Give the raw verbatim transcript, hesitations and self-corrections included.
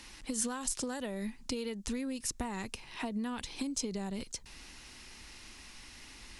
His last letter, dated three weeks back, had not hinted at it.